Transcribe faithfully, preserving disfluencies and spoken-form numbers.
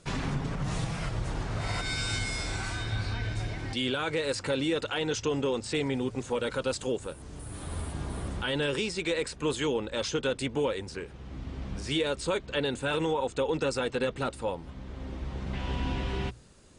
Die Lage eskaliert eine Stunde und zehn Minuten vor der Katastrophe. Eine riesige Explosion erschüttert die Bohrinsel. Sie erzeugt ein Inferno auf der Unterseite der Plattform.